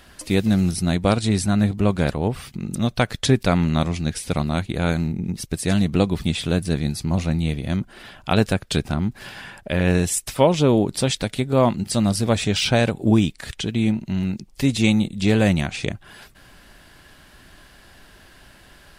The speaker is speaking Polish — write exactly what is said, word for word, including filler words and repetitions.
Jest jednym z najbardziej znanych blogerów. No tak czytam na różnych stronach. Ja specjalnie blogów nie śledzę, więc może nie wiem, ale tak czytam. Stworzył coś takiego, co nazywa się Share Week, czyli tydzień dzielenia się.